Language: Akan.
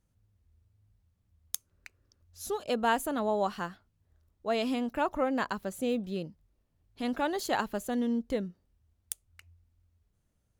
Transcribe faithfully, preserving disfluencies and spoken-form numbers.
So ebaasa na wɔwɔ ha. Wɔyɛ henkra kor na afasa ebien. Henkra no hyɛ afasa no ntam.